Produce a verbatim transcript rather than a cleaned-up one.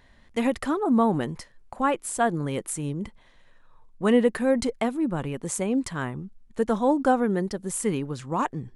There had come a moment, quite suddenly it seemed, when it occurred to everybody at the same time that the whole government of the city was rotten.